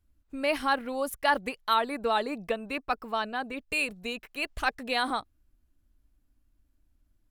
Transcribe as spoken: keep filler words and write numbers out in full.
ਮੈਂ ਹਰ ਰੋਜ਼ ਘਰ ਦੇ ਆਲੇ ਦੁਆਲੇ ਗੰਦੇ ਪਕਵਾਨਾਂ ਦੇ ਢੇਰ ਦੇਖ ਕੇ ਥੱਕ ਗਿਆ ਹਾਂ।